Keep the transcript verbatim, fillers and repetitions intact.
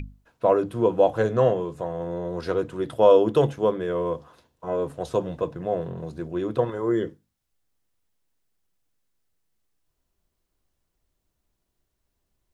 par le tout. Bon, après, non, enfin, on gérait tous les trois autant, tu vois, mais euh, euh, François, mon pape et moi, on, on se débrouillait autant, mais oui.